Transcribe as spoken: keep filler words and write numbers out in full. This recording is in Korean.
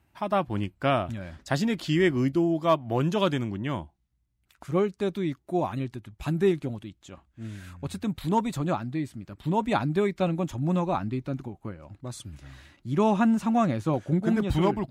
하다 보니까 네. 자신의 기획 의도가 먼저가 되는군요. 그럴 때도 있고 아닐 때도 반대일 경우도 있죠. 음. 어쨌든 분업이 전혀 안 되어 있습니다. 분업이 안 되어 있다는 건 전문화가 안 되어 있다는 거예요. 맞습니다. 이러한 상황에서 공공예술... 근데 분업을